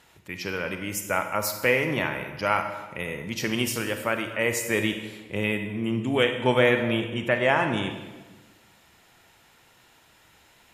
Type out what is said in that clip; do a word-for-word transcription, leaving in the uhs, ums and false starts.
direttrice della rivista Aspegna, è già eh, vice ministro degli affari esteri eh, in due governi italiani.